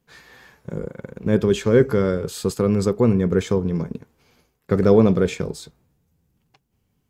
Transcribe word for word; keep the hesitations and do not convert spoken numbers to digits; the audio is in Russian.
на этого человека со стороны закона не обращал внимания, когда он обращался.